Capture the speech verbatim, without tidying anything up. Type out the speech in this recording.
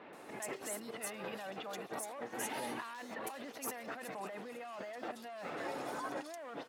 based in to, you know, enjoy the sport. And I just think they're incredible. They really are. They open the door of